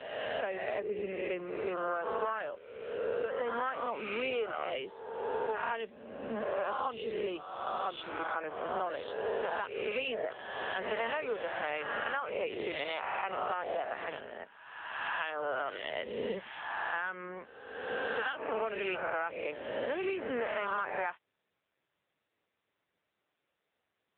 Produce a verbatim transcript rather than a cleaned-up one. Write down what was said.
say that everything's been, been worthwhile. But they might not realise, or kind of uh, consciously, consciously kind of acknowledge that that's the reason. And so they know you're at home, and that'll take you a minute, and it's like, yeah, hang on a minute. Hang on a minute. Um, so that's one of the reasons they're asking. The only reason that they might be asking